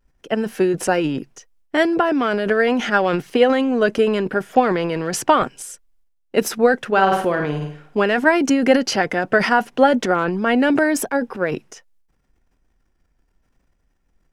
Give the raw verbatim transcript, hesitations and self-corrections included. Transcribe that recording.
and the foods I eat, and by monitoring how I'm feeling, looking, and performing in response. It's worked well for me. Whenever I do get a checkup or have blood drawn, my numbers are great.